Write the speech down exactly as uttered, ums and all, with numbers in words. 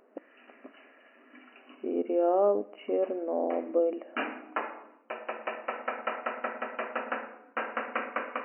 Сериал Чернобыль.